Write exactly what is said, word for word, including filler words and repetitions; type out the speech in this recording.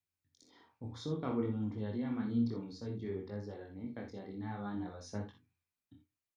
Okusooka buli muntu yali amanyi nti omusajja oyo tazaala naye kati alina abaana basatu.